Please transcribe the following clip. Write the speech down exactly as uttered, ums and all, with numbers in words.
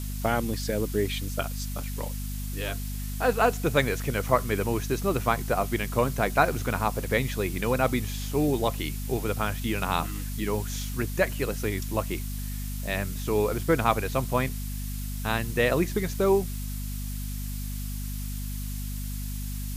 family celebrations, that's that's wrong. Yeah. That's, that's the thing that's kind of hurt me the most. It's not the fact that I've been in contact. That was going to happen eventually, you know, and I've been so lucky over the past year and a half, mm. you know, ridiculously lucky. Um, so it was bound to happen at some point, and uh, at least we can still